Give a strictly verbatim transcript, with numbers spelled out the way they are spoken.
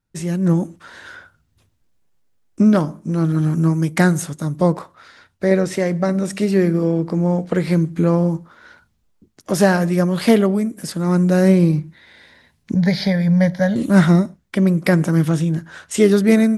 Decía, no, no, no, no, no, no me canso tampoco. Pero sí hay bandas que yo digo, como por ejemplo, o sea, digamos Halloween es una banda de, de heavy metal, ajá, que me encanta, me fascina. Si ellos vienen